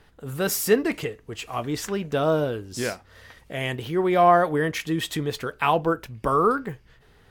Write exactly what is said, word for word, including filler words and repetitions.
The Syndicate, which obviously does. Yeah. And here we are. We're introduced to Mister Albert Berg,